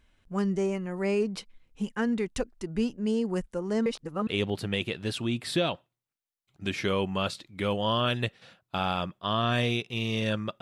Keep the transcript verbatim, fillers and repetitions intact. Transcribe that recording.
One day in a rage, he undertook to beat me with the limit of him. Able to make it this week, so the show must go on. Um, I am